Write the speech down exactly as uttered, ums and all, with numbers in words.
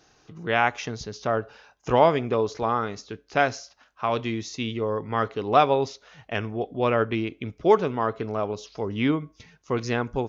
reactions and start drawing those lines to test how do you see your market levels and what are the important market levels for you. For example,